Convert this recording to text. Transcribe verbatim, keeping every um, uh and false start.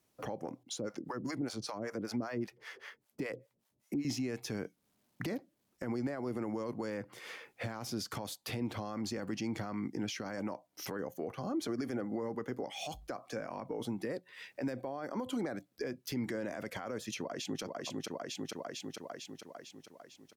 problem. So we live in a society that has made debt easier to get. And we now live in a world where houses cost ten times the average income in Australia, not three or four times. So we live in a world where people are hocked up to their eyeballs in debt, and they're buying. I'm not talking about a, a Tim Gurner avocado situation, which situation, which situation, which situation, which situation, which situation, which situation, which